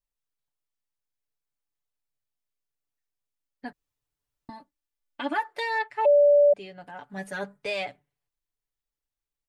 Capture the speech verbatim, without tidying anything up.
なアバター会っていうのがまずあって、